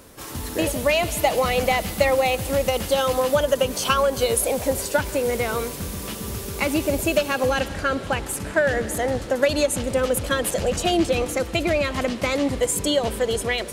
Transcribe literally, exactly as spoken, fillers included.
These ramps that wind up their way through the dome were one of the big challenges in constructing the dome. As you can see, they have a lot of complex curves, and the radius of the dome is constantly changing, so figuring out how to bend the steel for these ramps